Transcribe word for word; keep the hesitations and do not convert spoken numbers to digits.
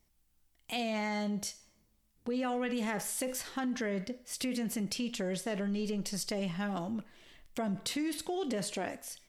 And we already have six hundred students and teachers that are needing to stay home from two school districts